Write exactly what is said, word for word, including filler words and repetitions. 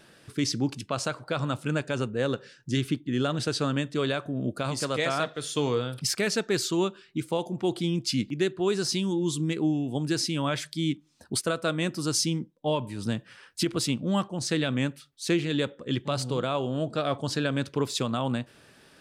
no Facebook, de passar com o carro na frente da casa dela, de ir lá no estacionamento e olhar com o carro Esquece que ela tá. Esquece a pessoa, né? Esquece a pessoa e foca um pouquinho em ti. E depois, assim, os, o, vamos dizer assim, eu acho que os tratamentos, assim, óbvios, né? Tipo assim, um aconselhamento, seja ele, ele pastoral uhum. ou um aconselhamento profissional, né?